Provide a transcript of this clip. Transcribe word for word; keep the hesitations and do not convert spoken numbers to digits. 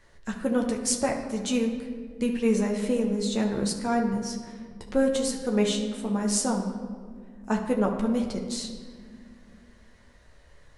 I could not expect the Duke, deeply as I feel his generous kindness, to purchase a commission for my son. I could not permit it.